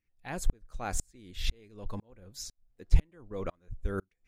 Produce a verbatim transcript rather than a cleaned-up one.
As with Class C Shay locomotives, the tender rode on the third